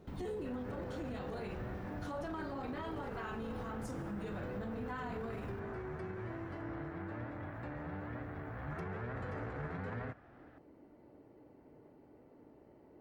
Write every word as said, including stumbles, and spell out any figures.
เรื่องนี้มันต้องเคลียร์เว้ยเขาจะมาลอยหน้าลอยตามีความสุขคนเดียวแบบนี้มันไม่ได้เว้ย